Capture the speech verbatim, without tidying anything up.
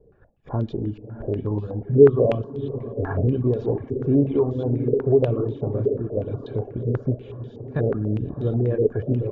防止一些很多人，比如说雅利比说Video und oder manchmal was über das Verfügen ähm, über mehrere verschiedene